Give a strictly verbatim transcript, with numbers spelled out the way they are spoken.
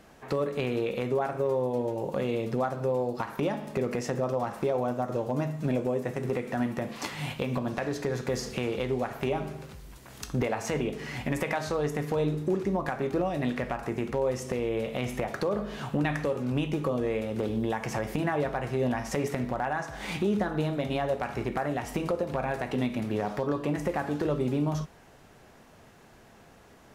Doctor eh, Eduardo, eh, Eduardo García, creo que es Eduardo García o Eduardo Gómez, me lo podéis decir directamente en comentarios, creo que es eh, Edu García, de la serie. En este caso, este fue el último capítulo en el que participó este, este actor, un actor mítico de, de La que se avecina, había aparecido en las seis temporadas y también venía de participar en las cinco temporadas de Aquí no hay quien viva, por lo que en este capítulo vivimos